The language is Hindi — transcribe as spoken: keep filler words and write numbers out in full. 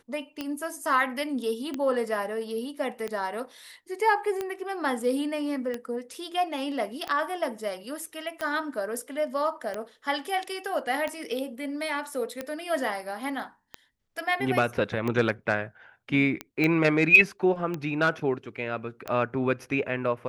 देख तीन सौ साठ दिन यही बोले जा रहे हो, यही करते जा रहे हो, तुझे आपकी जिंदगी में मजे ही नहीं है बिल्कुल। ठीक है, नहीं लगी, आगे लग जाएगी, उसके लिए काम करो, उसके लिए वर्क करो, हल्के हल्के ही तो होता है हर चीज, एक दिन में आप सोच के तो नहीं हो जाएगा, है ना। तो मैं भी ये वही। बात सच है। मुझे लगता है कि इन मेमोरीज को हम जीना छोड़ चुके हैं अब टूवर्ड्स द एंड ऑफ